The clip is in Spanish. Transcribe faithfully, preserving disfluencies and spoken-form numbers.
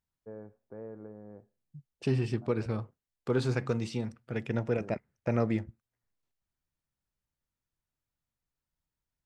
es tele. Sí, sí, sí, por eso, por eso esa condición, para que no fuera Sí. tan, tan obvio.